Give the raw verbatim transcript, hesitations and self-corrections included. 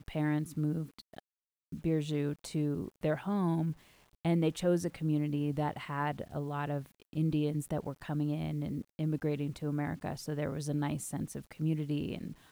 parents moved Birju to their home, and they chose a community that had a lot of Indians that were coming in and immigrating to America. So there was a nice sense of community and